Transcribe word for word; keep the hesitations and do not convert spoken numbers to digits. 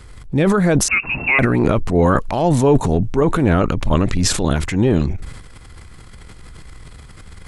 never had scattering uproar, all vocal, broken out upon a peaceful afternoon.